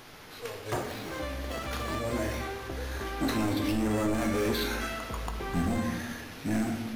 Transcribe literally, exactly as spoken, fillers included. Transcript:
When I, when I was a junior on that base, mm-hmm. yeah.